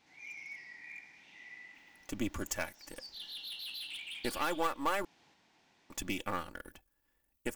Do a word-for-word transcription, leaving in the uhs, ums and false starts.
to be protected, if I want my to be honored, if